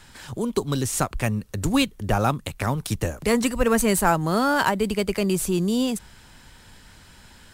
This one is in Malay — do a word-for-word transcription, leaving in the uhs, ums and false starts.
untuk melesapkan duit dalam akaun kita. Dan juga pada masa yang sama, ada dikatakan di sini